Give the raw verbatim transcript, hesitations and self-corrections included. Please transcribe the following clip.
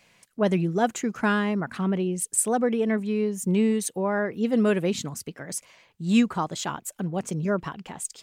Whether you love true crime or comedies, celebrity interviews, news, or even motivational speakers, you call the shots on what's in your podcast queue.